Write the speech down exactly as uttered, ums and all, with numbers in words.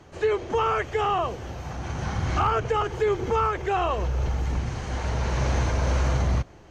Tupaco! Aldo Tupaco!